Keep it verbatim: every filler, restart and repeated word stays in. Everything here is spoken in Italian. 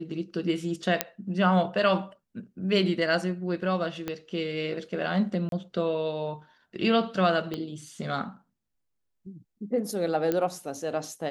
il diritto di esistere, cioè, diciamo, però veditela se vuoi, provaci perché, perché veramente è molto... Io l'ho trovata bellissima. Penso che la vedrò stasera stesso.